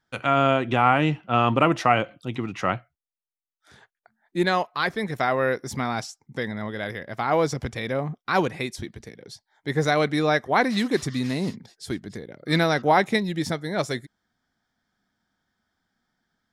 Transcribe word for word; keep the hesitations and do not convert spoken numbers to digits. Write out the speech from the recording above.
uh, guy, um, but I would try it. I'd give it a try. You know, I think if I were, this is my last thing and then we'll get out of here. If I was a potato, I would hate sweet potatoes because I would be like, why did you get to be named sweet potato? You know, like, why can't you be something else? Like,